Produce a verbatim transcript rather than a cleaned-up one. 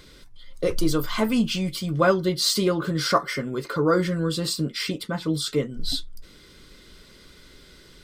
It is of heavy-duty welded steel construction with corrosion-resistant sheet metal skins.